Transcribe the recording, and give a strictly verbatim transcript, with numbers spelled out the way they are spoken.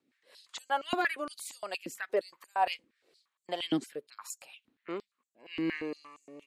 C'è una nuova rivoluzione che sta per entrare nelle nostre tasche. Mm? Mm,